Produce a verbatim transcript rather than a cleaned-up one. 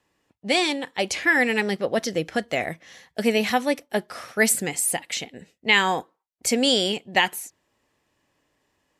Then I turn and I'm like, but what did they put there? Okay, they have like a Christmas section. Now, to me, that's